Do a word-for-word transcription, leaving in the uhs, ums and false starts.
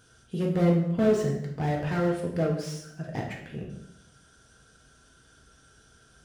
He had been poisoned by a powerful dose of atropine.